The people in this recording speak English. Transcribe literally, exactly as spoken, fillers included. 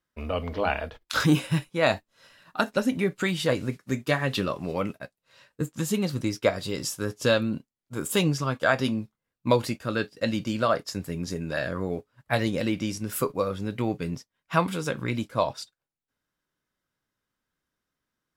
and I'm glad. yeah, yeah. I, I think you appreciate the, the Gadge a lot more. And the, the thing is with these gadgets that um, that things like adding multicoloured L E D lights and things in there, or adding L E Ds in the footwells and the door bins, how much does that really cost?